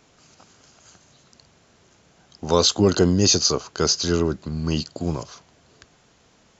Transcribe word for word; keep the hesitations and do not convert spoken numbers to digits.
во сколько месяцев кастрировать мейкунов